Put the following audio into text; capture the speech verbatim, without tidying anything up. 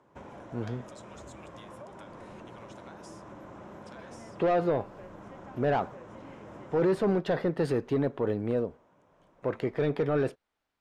Uh-huh. Tú hazlo. Mira, por eso mucha gente se detiene por el miedo, porque creen que no les